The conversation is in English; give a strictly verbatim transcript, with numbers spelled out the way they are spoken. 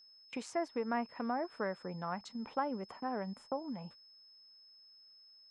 She says we may come over every night and play with her and Thorny.